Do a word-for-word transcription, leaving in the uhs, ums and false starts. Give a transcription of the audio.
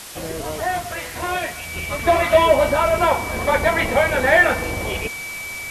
Every time! Donegal was had enough! Back every turn in Ireland!